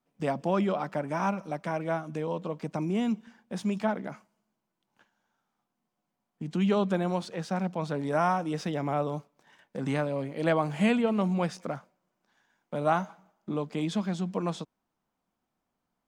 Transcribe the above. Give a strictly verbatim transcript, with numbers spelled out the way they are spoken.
de apoyo a cargar la carga de otro, que también es mi carga. Y tú y yo tenemos esa responsabilidad y ese llamado el día de hoy. El Evangelio nos muestra, ¿verdad?, lo que hizo Jesús por nosotros.